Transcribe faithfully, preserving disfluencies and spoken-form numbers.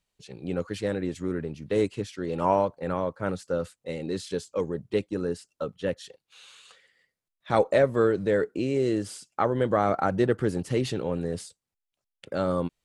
You know, Christianity is rooted in Judaic history and all and all kind of stuff. And it's just a ridiculous objection. However, there is, I remember I, I did a presentation on this. Um,